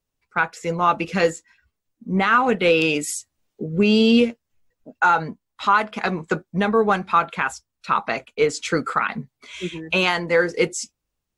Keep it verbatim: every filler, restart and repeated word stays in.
practicing law, because nowadays we, um, podcast, um, the number one podcast topic is true crime. Mm-hmm. And there's, it's